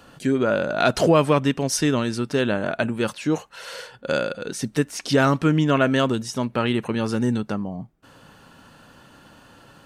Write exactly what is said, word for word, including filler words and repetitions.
que bah, à trop avoir dépensé dans les hôtels à, à l'ouverture, euh, c'est peut-être ce qui a un peu mis dans la merde Disneyland Paris les premières années notamment.